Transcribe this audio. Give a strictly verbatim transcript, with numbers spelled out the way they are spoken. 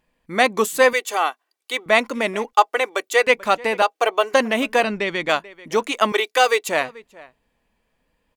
ਮੈਂ ਗੁੱਸੇ ਵਿੱਚ ਹਾਂ ਕਿ ਬੈਂਕ ਮੈਨੂੰ ਆਪਣੇ ਬੱਚੇ ਦੇ ਖਾਤੇ ਦਾ ਪ੍ਰਬੰਧਨ ਨਹੀਂ ਕਰਨ ਦੇਵੇਗਾ ਜੋ ਕਿ ਅਮਰੀਕਾ ਵਿੱਚ ਹੈ।